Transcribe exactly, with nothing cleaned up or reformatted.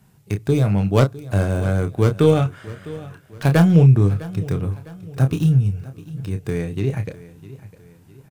Itu yang membuat uh, gue tuh kadang mundur gitu loh, tapi ingin gitu ya. Jadi agak